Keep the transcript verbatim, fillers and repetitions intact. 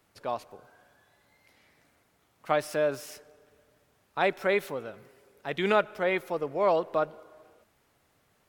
gospel. Christ says, I pray for them. I do not pray for the world, but